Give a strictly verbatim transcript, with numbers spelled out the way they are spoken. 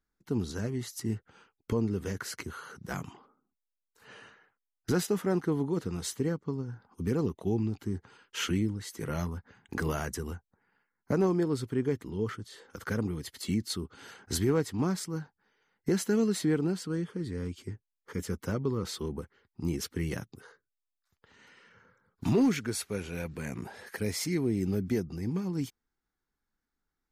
этом зависти понлевекских дам. За сто франков в год она стряпала, убирала комнаты, шила, стирала, гладила. Она умела запрягать лошадь, откармливать птицу, сбивать масло и оставалась верна своей хозяйке, хотя та была особо не из приятных. Муж госпожи Абен, красивый, но бедный малый,